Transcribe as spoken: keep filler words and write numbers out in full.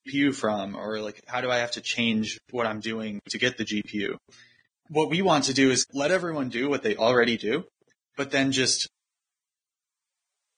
P U from, or like, how do I have to change what I'm doing to get the G P U? What we want to do is let everyone do what they already do, but then just